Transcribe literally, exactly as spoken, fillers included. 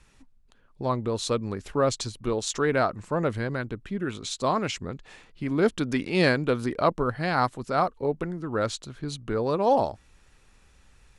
Longbill suddenly thrust his bill straight out in front of him, and to Peter's astonishment, he lifted the end of the upper half without opening the rest of his bill at all.